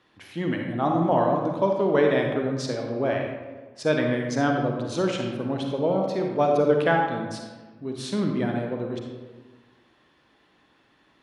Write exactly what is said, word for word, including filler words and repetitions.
Fuming, and on the morrow the Clotho weighed anchor and sailed away, setting an example of desertion from which the loyalty of Blood's other captains would soon be unable to restore.